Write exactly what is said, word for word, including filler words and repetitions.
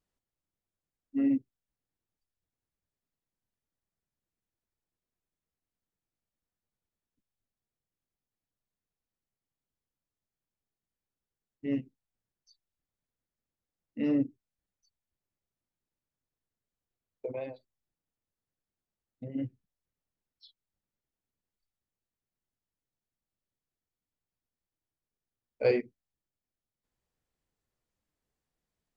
مم. مم. مم. تمام. مم. ايوه.